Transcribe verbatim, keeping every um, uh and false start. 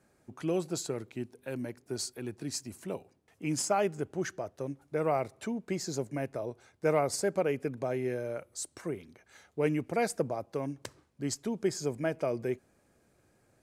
to close the circuit and make this electricity flow. Inside the push button, there are two pieces of metal that are separated by a spring. When you press the button, these two pieces of metal, they